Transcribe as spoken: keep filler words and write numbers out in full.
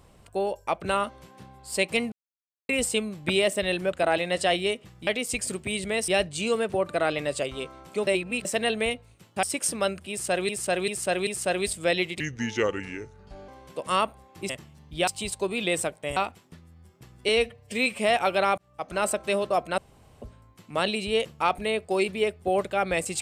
को अपना secondary SIM B S N L में करा लेना चाहिए। थर्टी सिक्स रुपीज़ में या जियो में पोर्ट करा लेना चाहिए, क्योंकि बी एस एन एल में सिक्स मंथ की service service service service validity दी जा रही है। तो आप इस या इस चीज़ को भी ले सकते हैं। एक ट्रिक है, अगर आप अपना सकते हो तो अपना। मान लीजिए आपने कोई भी एक पोर्ट का मैसेज